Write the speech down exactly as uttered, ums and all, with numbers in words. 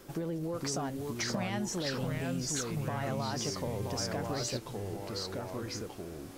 really works really on works translating, on translating these biological, biological discoveries that, discoveries that